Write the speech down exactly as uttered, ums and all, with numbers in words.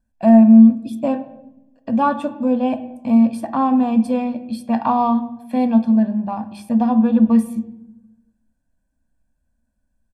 Emm, işte, daha çok böyle, eee, işte A, M, C, işte A, F notalarında, işte daha böyle basit